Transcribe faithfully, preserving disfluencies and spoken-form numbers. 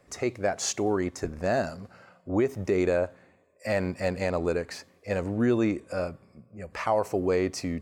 take that story to them with data and, and analytics in a really uh, you know, powerful way to